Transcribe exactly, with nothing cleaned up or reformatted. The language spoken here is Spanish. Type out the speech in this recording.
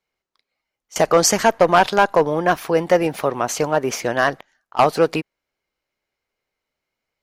Se aconseja tomarla como una fuente de información adicional a otro tipo